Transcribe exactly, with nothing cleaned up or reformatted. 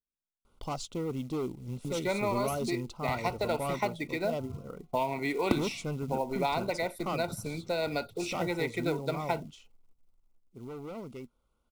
posterity do in face of the rising tide يعني حتى لو في حد كده هو ما بيقولش، هو بيبقى عندك عفة نفس ان انت ما تقولش حاجة زي كده قدام حد.